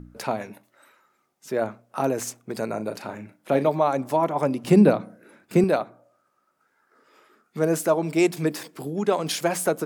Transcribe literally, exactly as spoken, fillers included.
teilen. Dass wir alles miteinander teilen. Vielleicht nochmal ein Wort auch an die Kinder. Kinder, wenn es darum geht, mit Bruder und Schwester zu